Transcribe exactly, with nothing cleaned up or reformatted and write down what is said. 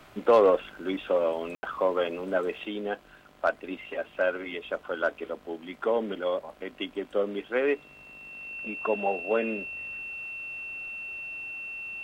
todos, lo hizo una joven, una vecina, Patricia Servi, ella fue la que lo publicó, me lo etiquetó en mis redes, y como buen